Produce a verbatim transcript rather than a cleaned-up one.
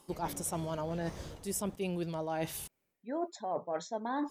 look after someone. I want to do something with my life. यो छ वर्षमा